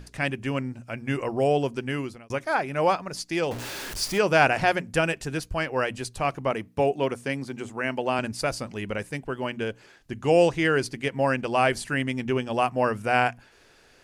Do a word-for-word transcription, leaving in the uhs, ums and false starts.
kind of doing a new a roll of the news, and I was like, ah, you know what? I'm going to steal steal that. I haven't done it to this point where I just talk about a boatload of things and just ramble on incessantly, but I think we're going to – the goal here is to get more into live streaming and doing a lot more of that.